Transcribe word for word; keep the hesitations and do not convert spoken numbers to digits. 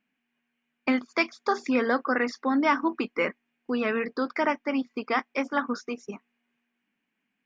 El sexto cielo corresponde a Júpiter, cuya virtud característica es la justicia.